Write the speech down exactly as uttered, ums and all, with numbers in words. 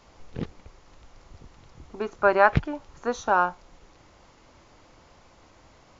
беспорядки в сша